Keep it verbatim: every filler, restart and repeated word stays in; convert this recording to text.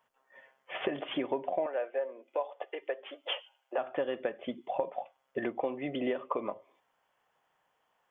Celle-ci reprend la veine porte hépatique, l'artère hépatique propre et le conduit biliaire commun.